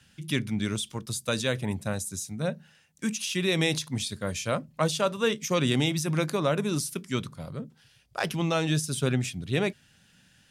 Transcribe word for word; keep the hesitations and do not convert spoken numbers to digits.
İlk girdim Eurosport'a stajyerken internet sitesinde. Üç kişiyle yemeğe çıkmıştık aşağı. Aşağıda da şöyle yemeği bize bırakıyorlardı, biz ısıtıp yiyorduk abi. Belki bundan önce size söylemişimdir. Yemek